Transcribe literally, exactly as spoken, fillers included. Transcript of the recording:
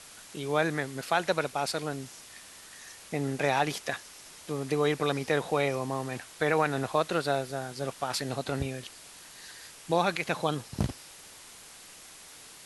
Igual me, me falta para pasarlo en, en realista. Du- Debo ir por la mitad del juego, más o menos. Pero bueno, en los otros ya, ya, ya los pasé en los otros niveles. ¿Vos a qué estás jugando?